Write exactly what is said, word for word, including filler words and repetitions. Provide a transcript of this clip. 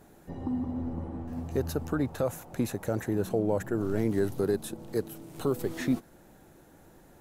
It's a pretty tough piece of country, this whole Lost River Range is, but it's, it's perfect sheep.